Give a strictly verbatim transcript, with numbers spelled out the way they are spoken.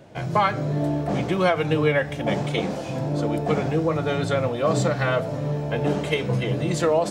But we do have a new interconnect cable. So we put a new one of those on, and we also have a new cable here. These are all